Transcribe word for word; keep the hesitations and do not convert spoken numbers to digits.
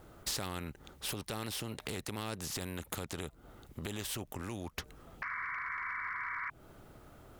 سان سلطان سُنٛد اعتماد زیننہٕ خٲطرٕ بِلِسُک لوٗٹھ